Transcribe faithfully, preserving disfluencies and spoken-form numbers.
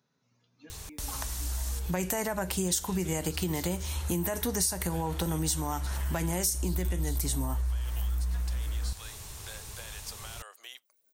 Baita erabaki eskubidearekin ere indartu dezakegu autonomismoa, baina ez independentismoa.